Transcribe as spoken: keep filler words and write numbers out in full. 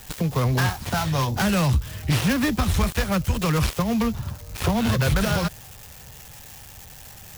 Quoi, en gros. Ah, pardon. Alors, je vais parfois faire un tour dans leur chambre. chambre ah, bah,